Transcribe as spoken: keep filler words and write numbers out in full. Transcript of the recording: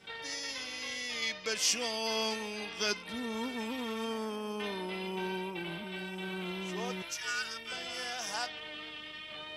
بشوق دور شد جعبه حق